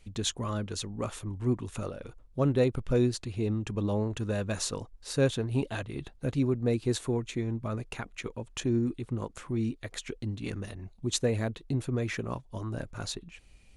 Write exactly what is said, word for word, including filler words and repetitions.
described as a rough and brutal fellow, one day proposed to him to belong to their vessel, certain, he added, that he would make his fortune by the capture of two, if not three, extra India men, which they had information of on their passage.